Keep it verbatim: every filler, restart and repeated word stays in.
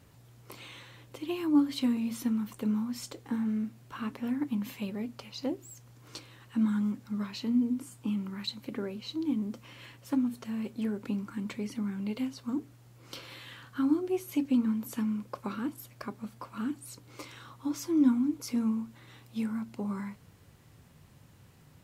Today I will show you some of the most um, popular and favorite dishes among Russians in Russian Federation and some of the European countries around it as well. I will be sipping on some kvass, a cup of kvass, also known to Europe or